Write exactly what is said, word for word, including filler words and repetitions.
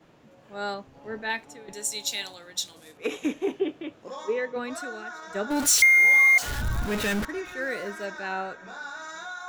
Well, we're back to a Disney Channel original movie. We are going to watch Double Ch- which I'm pretty sure is about